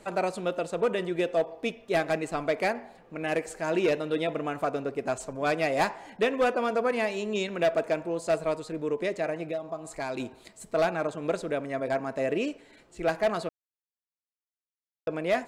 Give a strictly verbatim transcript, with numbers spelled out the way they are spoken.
antara sumber tersebut dan juga topik yang akan disampaikan menarik sekali ya, tentunya bermanfaat untuk kita semuanya ya. Dan buat teman-teman yang ingin mendapatkan pulsa seratus ribu rupiah, caranya gampang sekali. Setelah narasumber sudah menyampaikan materi, silahkan langsung teman ya